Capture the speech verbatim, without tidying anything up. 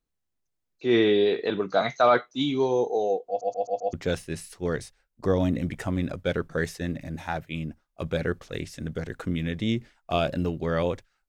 que el volcán estaba activo o, o, o, o justice towards growing and becoming a better person and having a better place and a better community uh, in the world.